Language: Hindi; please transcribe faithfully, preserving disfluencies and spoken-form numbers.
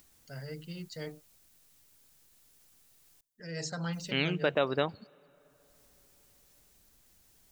है कि चैट ऐसा माइंडसेट हम्म बन बताओ जाता है बताओ।